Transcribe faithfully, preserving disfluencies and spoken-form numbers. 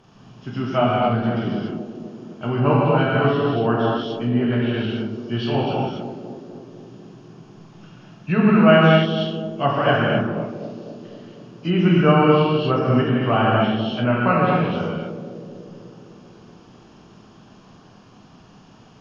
to two thousand twenty-two, and we hope to have your support in the election this autumn. Human rights are for everyone, even those who have committed crimes and are punished for them.